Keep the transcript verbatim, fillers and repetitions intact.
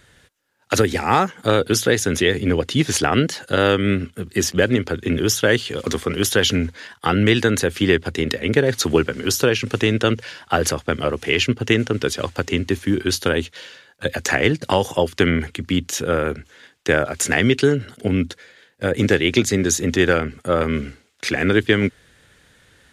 Also ja, äh, Österreich ist ein sehr innovatives Land. Ähm, es werden in, in Österreich, also von österreichischen Anmeldern, sehr viele Patente eingereicht, sowohl beim österreichischen Patentamt als auch beim europäischen Patentamt, das ja auch Patente für Österreich äh, erteilt, auch auf dem Gebiet äh, der Arzneimittel. Und äh, in der Regel sind es entweder ähm, kleinere Firmen,